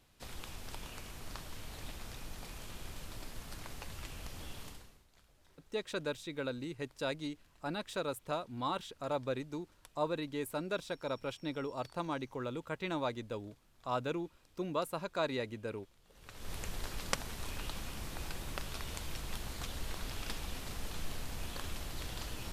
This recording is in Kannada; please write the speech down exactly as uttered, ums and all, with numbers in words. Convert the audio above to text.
ಪ್ರತ್ಯಕ್ಷದರ್ಶಿಗಳಲ್ಲಿ ಹೆಚ್ಚಾಗಿ ಅನಕ್ಷರಸ್ಥ ಮಾರ್ಷ್ ಅರಬ್ಬರಿದ್ದು, ಅವರಿಗೆ ಸಂದರ್ಶಕರ ಪ್ರಶ್ನೆಗಳು ಅರ್ಥಮಾಡಿಕೊಳ್ಳಲು ಕಠಿಣವಾಗಿದ್ದವು, ಆದರೂ ತುಂಬ ಸಹಕಾರಿಯಾಗಿದ್ದರು.